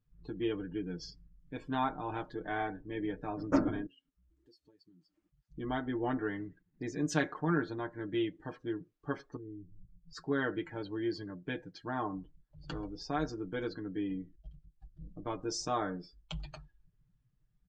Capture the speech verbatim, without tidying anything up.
to be able to do this. If not, I'll have to add maybe a thousandth of an inch displacement. You might be wondering, these inside corners are not going to be perfectly perfectly square because we're using a bit that's round. So the size of the bit is going to be about this size.